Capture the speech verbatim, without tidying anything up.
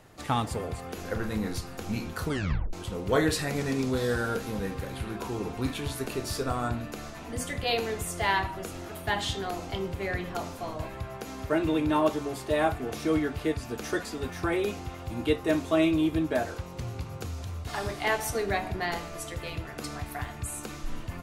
consoles. Everything is neat and clean. There's no wires hanging anywhere. You know, they've got these really cool little bleachers the kids sit on. Mister Game Room staff was professional and very helpful. Friendly, knowledgeable staff will show your kids the tricks of the trade and get them playing even better. I would absolutely recommend Mister Game Room to my friends.